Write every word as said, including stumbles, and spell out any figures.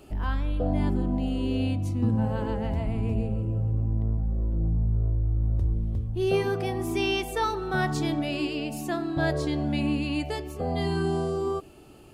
I never need to hide. You can see so much in me, so much in me that's new.